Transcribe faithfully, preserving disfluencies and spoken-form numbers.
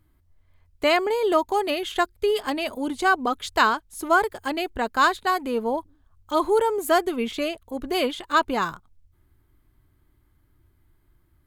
તેમણે લોકોને શક્તિ અને ઊર્જા બક્ષતા સ્વર્ગ અને પ્રકાશના દેવો અહુરમઝદ વિશે ઉપદેશ આપ્યા.